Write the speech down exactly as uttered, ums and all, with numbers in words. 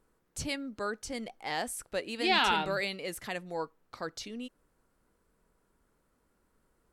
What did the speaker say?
Tim Burton-esque, but even yeah. Tim Burton is kind of more cartoony.